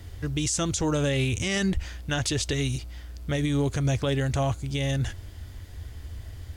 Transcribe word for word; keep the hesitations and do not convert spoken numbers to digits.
there'd be some sort of a end, not just a maybe we'll come back later and talk again.